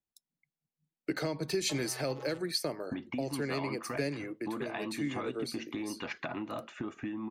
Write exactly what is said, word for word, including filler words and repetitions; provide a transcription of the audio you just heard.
The competition is held every summer, alternating its venue between the two universities.